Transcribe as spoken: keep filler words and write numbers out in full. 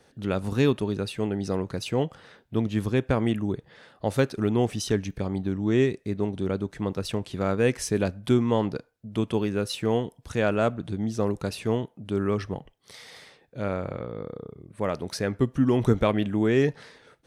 de la vraie autorisation de mise en location, donc du vrai permis de louer. En fait, le nom officiel du permis de louer et donc de la documentation qui va avec, c'est la demande d'autorisation préalable de mise en location de logement. Euh, voilà, donc c'est un peu plus long qu'un permis de louer.